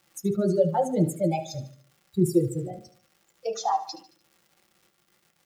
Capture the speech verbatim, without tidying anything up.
It's because your husband's connection to Switzerland. Exactly.